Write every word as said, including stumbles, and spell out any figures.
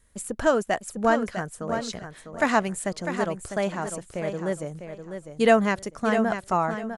I suppose that's one consolation for having such a little playhouse affair to live in. You don't have to climb up far,